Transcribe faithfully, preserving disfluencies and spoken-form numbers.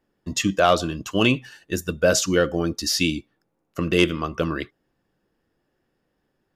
in two thousand twenty is the best we are going to see from David Montgomery.